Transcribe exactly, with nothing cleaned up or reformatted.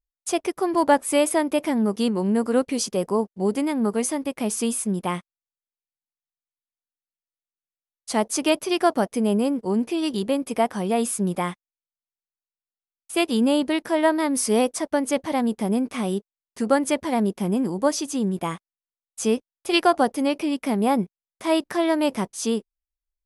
체크 콤보 박스의 선택 항목이 목록으로 표시되고 모든 항목을 선택할 수 있습니다. 좌측의 트리거 버튼에는 온클릭 이벤트가 걸려 있습니다. Set Enable Column 함수의 첫 번째 파라미터는 타입, 두 번째 파라미터는 오버시즈입니다. 즉, 트리거 버튼을 클릭하면 타입 컬럼의 값이